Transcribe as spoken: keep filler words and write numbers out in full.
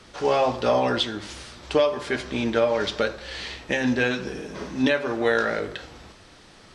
twelve dollars or twelve or fifteen dollars, but and uh, never wear out.